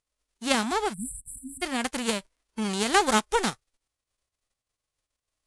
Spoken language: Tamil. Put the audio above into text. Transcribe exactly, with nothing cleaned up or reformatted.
என் அம்மாவை நடத்துறிய, நீ எல்லாம் ஒரு அப்பனா?